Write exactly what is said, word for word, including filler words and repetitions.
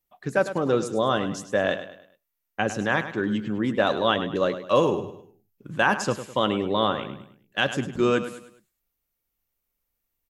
because that's one of those lines that, as an actor, you can read that line and be like, oh, that's a funny line. That's a good